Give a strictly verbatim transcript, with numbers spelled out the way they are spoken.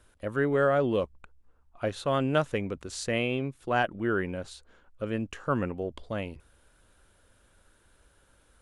Everywhere I looked, I saw nothing but the same flat weariness of interminable plain.